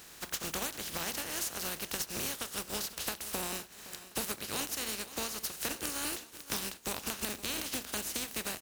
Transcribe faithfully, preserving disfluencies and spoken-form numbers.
schon deutlich weiter ist. Also da gibt es mehrere große Plattformen, wo wirklich unzählige Kurse zu finden sind und wo auch nach einem ähnlichen Prinzip wie bei